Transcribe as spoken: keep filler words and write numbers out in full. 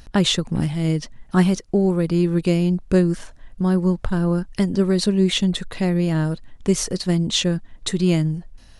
I shook my head. I had already regained both my willpower and the resolution to carry out this adventure to the end.